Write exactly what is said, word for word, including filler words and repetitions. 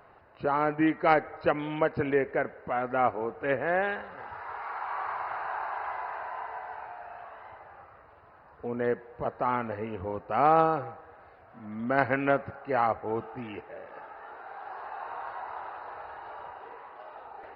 चांदी का चम्मच लेकर पैदा होते हैं, उन्हें पता नहीं होता मेहनत क्या होती है।